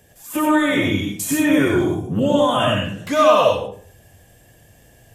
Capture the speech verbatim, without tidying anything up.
Three, two, one, go!